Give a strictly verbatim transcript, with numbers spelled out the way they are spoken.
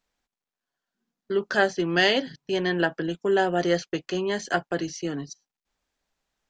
Lucas y Meir tienen en la película varias pequeñas apariciones.